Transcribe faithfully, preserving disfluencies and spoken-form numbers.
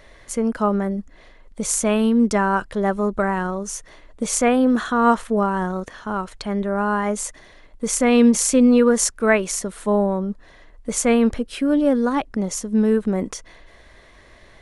in common, the same dark level brows, the same half-wild, half-tender eyes, the same sinuous grace of form, the same peculiar lightness of movement,